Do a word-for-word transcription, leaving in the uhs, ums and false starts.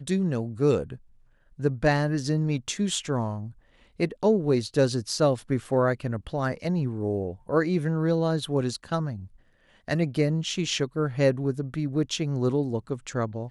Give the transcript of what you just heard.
do no good. The bad is in me too strong. It always does itself before I can apply any rule or even realize what is coming. And again she shook her head with a bewitching little look of trouble.